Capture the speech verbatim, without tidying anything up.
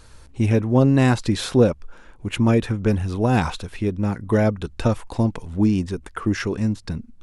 He had one nasty slip, which might have been his last if he had not grabbed a tough clump of weeds at the crucial instant.